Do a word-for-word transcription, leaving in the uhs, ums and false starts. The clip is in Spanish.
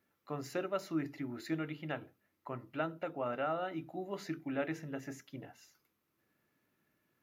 Conserva su distribución original, con planta cuadrada y cubos circulares en las esquinas.